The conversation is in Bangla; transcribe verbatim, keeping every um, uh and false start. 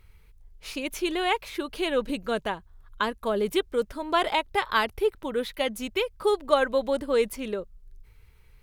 সে ছিল এক সুখের অভিজ্ঞতা আর কলেজে প্রথমবার একটা আর্থিক পুরস্কার জিতে খুব গর্ববোধ হয়েছিল।